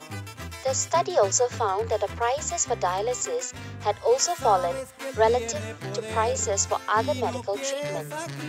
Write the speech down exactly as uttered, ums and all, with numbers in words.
The study also found that the prices for dialysis had also fallen relative to prices for other medical treatments.